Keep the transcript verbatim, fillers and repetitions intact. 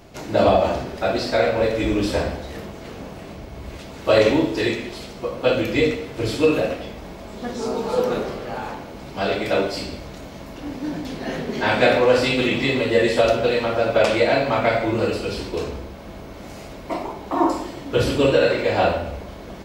Tidak apa-apa, tapi sekarang mulai diluruskan. Bapak Ibu, jadi pendidik bersyukur tidak? Bersyukur. Mari kita uji. Agar profesi pendidik menjadi suatu kenikmatan bagian, maka guru harus bersyukur. Bersyukur dari tiga hal.